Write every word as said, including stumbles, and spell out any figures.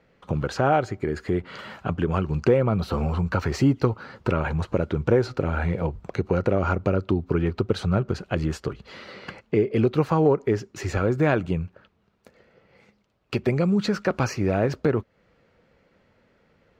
conversar, si quieres que ampliemos algún tema, nos tomemos un cafecito, trabajemos para tu empresa, trabaje, o que pueda trabajar para tu proyecto personal, pues allí estoy. Eh, el otro favor es, si sabes de alguien que tenga muchas capacidades, pero